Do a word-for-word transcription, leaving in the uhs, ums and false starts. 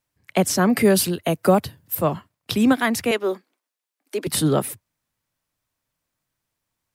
at samkørsel er godt for klimaregnskabet. Det betyder